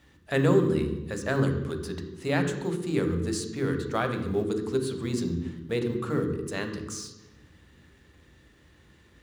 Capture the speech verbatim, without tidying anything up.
And only, as Ehlert puts it, theatrical fear of this spirit driving him over the cliffs of reason made him curb its antics.